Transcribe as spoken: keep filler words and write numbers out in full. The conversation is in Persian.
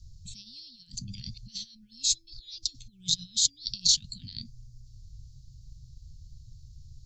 یاد میدن و همراهیشون میکنن که پروژه هاشون رو اجرا کنن.